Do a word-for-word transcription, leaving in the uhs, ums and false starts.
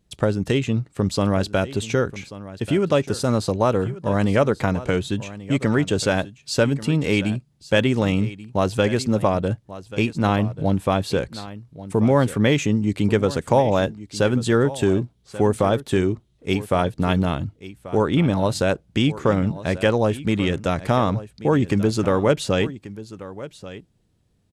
Presentation from Sunrise Baptist Church. If you would like to send us a letter or any other kind of postage, you can reach us at seventeen eighty Betty Lane, Las Vegas, Nevada, eight nine one five six. For more information, you can give us a call at seven zero two, four five two, eight five nine nine, or email us at b crone at get a life media dot com, or you can visit our website